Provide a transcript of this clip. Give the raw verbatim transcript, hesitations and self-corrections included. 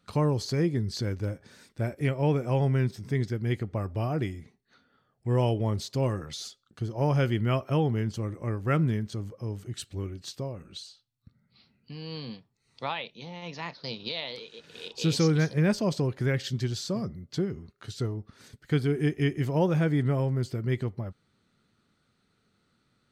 Carl Sagan said that, that, you know, all the elements and things that make up our body were all one stars, because all heavy elements are, are remnants of, of exploded stars. Mm, right. Yeah, exactly. Yeah. It, it, so, so that, and that's also a connection to the sun too. Cause so, because if all the heavy elements that make up my